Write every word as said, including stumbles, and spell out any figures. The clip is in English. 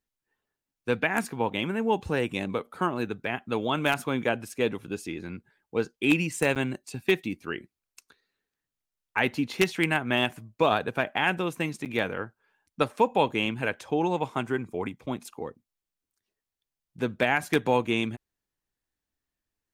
The basketball game, and they will play again, but currently the ba- the one basketball game got scheduled for the season was eighty-seven to fifty-three. I teach history, not math, but if I add those things together, the football game had a total of one hundred forty points scored. The basketball game